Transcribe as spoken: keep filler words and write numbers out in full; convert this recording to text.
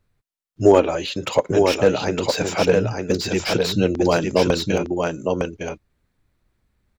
Moorleichen trocknen schnell ein und zerfallen, wenn sie dem schützenden Moor entnommen werden.